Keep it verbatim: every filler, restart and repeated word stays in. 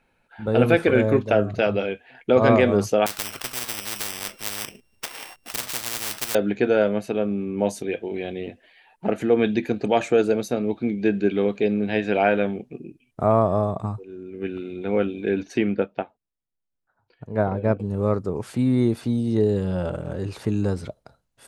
انا بيومي فاكر الكروب فؤاد بتاع اه. البتاع ده، لو كان جامد اه الصراحه. قبل كده مثلا مصري او يعني، عارف اللي هو مديك انطباع شويه زي مثلا ووكينج ديد، اللي هو كأن نهايه العالم، اه اه اه. وال- واللي هو ال- الثيم ده بتاع. جا- عجبني برضه. وفي في آه، الفيل الازرق.